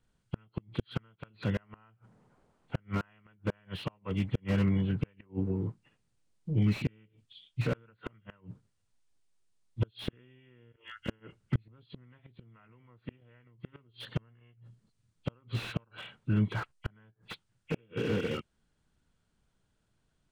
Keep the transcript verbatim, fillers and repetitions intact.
أنا كنت في سنة تالتة جامعة، كان معايا مادة يعني صعبة جدا يعني بالنسبة لي و... ومش مش قادر أفهمها أوي. بس إيه، مش بس من ناحية المعلومة فيها يعني وكده، بس كمان إيه، طريقة الشرح، الامتحانات. آه،